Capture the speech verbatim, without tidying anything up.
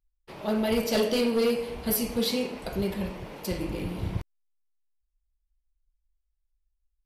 और हमारे चलते हुए हंसी खुशी अपने घर चली गई है।